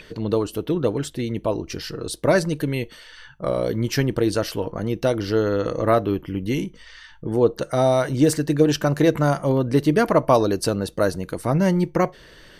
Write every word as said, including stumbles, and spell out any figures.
этому удовольствию, ты удовольствия и не получишь. С праздниками э, ничего не произошло. Они также радуют людей. Вот. А если ты говоришь конкретно, для тебя пропала ли ценность праздников, она не пропала.